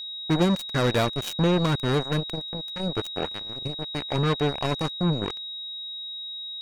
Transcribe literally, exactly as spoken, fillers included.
We once carried out a small matter of renting some chambers for him when he was the Honourable Arthur Holmwood.